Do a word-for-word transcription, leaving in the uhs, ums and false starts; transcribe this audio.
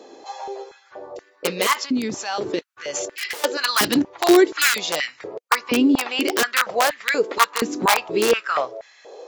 Imagine yourself in this twenty eleven Ford Fusion. Everything you need under one roof with this great vehicle.